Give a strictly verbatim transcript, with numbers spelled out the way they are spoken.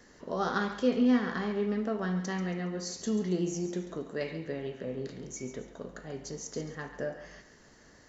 Oh, I can, yeah, I remember one time when I was too lazy to cook, very, very, very lazy to cook. I just didn't have the